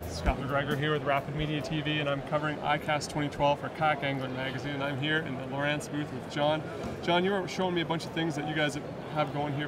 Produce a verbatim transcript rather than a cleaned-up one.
Scott McGregor here with Rapid Media T V, and I'm covering I CAST twenty twelve for Kayak Angling Magazine, and I'm here in the Lowrance booth with John. John, you were showing me a bunch of things that you guys have going here